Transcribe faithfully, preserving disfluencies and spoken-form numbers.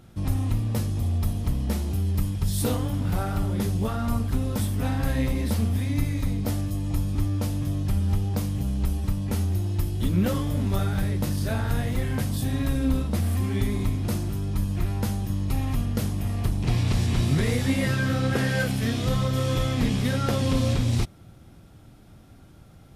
Somehow your wild goose flies and be. You know my desire to be free. Maybe I left you long ago.